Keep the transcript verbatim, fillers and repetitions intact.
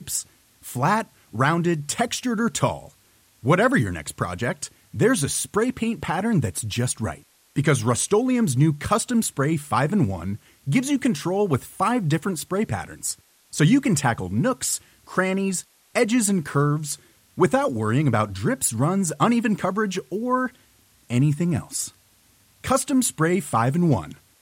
Flat, rounded, textured, or tall. Whatever your next project, there's a spray paint pattern that's just right. Because Rust-Oleum's new Custom Spray five in one gives you control with five different spray patterns. So you can tackle nooks, crannies, edges, and curves without worrying about drips, runs, uneven coverage, or anything else. Custom Spray five in one.